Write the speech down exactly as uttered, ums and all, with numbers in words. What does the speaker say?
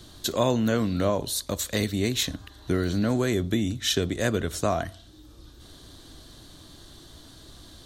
To all known laws of aviation, there is no way a bee shall be able to fly.